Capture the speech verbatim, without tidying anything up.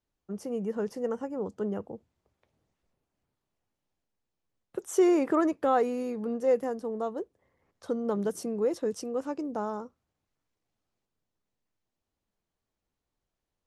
남친이 네 절친이랑 사귀면 어떻냐고. 그치. 그러니까 이 문제에 대한 정답은 전 남자친구의 절친과 사귄다.